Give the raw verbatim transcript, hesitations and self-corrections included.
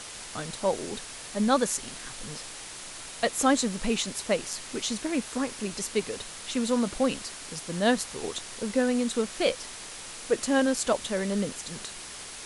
I'm told, another scene happened. At sight of the patient's face, which is very frightfully disfigured, she was on the point, as the nurse thought, of going into a fit, but Turner stopped her in an instant.